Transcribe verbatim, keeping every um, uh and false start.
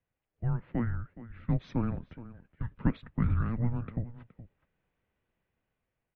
Or a fire, you fell silent, impressed by their elemental